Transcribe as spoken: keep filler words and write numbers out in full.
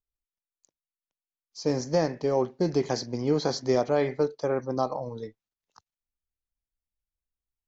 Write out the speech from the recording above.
Since then the old building has been used as the arrival terminal only.